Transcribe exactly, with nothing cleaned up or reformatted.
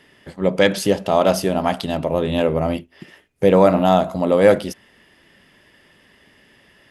Por ejemplo, Pepsi hasta ahora ha sido una máquina de perder dinero para mí. Pero bueno, nada, como lo veo aquí